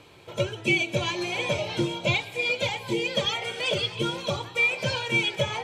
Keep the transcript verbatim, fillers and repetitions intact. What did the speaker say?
उनके